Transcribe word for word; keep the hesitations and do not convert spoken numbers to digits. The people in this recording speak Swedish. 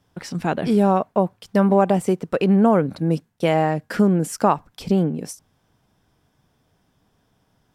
som föder. Ja, och de båda sitter på enormt mycket kunskap kring just